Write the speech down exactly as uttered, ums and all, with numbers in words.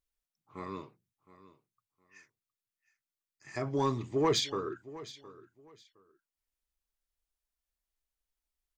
I don't know. I don't know. I don't know. Have one's voice heard. Voice heard. Voice heard.